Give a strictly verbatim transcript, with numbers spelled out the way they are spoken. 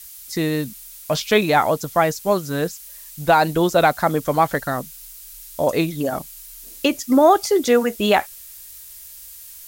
to Australia or to find sponsors than those that are coming from Africa or Asia? It's more to do with the